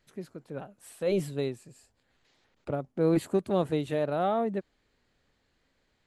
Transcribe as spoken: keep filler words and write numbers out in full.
que eu escutei lá, seis vezes. Pra, eu escuto uma vez geral e depois